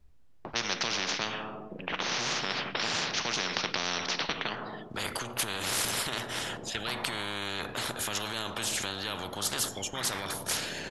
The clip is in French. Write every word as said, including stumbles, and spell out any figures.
Ouais, maintenant j'ai faim. Du coup, je crois que je vais me préparer un petit truc, hein. Bah écoute, euh, c'est vrai que, enfin je reviens un peu sur ce que tu viens de dire, vos conseils, franchement, savoir